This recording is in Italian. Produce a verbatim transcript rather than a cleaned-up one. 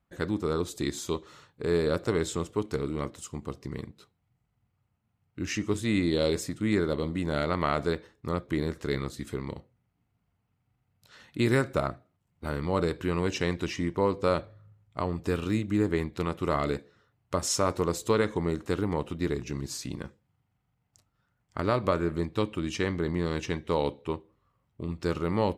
caduta dallo stesso eh, attraverso uno sportello di un altro scompartimento. Riuscì così a restituire la bambina alla madre non appena il treno si fermò. In realtà, la memoria del primo Novecento ci riporta a un terribile evento naturale, passato alla storia come il terremoto di Reggio Messina. All'alba del ventotto dicembre millenovecentootto, un terremoto